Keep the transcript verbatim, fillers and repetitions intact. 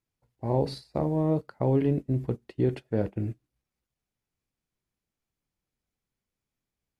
Baussauer Kaolin importiert werden.